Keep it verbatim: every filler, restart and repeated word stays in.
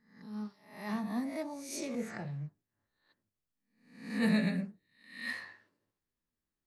あ、いや、なんでも美味しいですからね。